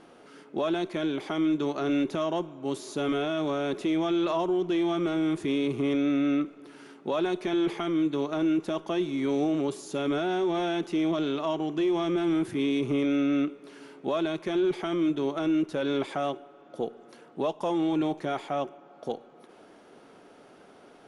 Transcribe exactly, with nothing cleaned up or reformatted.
ولك الحمد أنت رب السماوات والأرض ومن فيهن ولك الحمد أنت قيوم السماوات والأرض ومن فيهن ولك الحمد أنت الحق وقولك حق